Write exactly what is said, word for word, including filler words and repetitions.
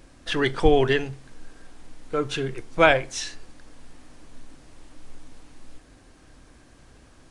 to recording, go to Effect,